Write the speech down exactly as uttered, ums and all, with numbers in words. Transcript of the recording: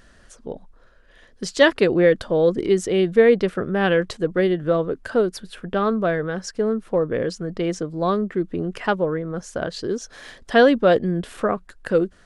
This jacket, we are told, is a very different matter to the braided velvet coats which were donned by our masculine forebears in the days of long drooping cavalry mustaches, tightly buttoned frock coats,